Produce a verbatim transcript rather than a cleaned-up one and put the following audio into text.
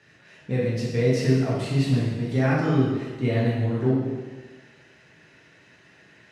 Med at vende tilbage til autisme med hjertet, det er en monolog.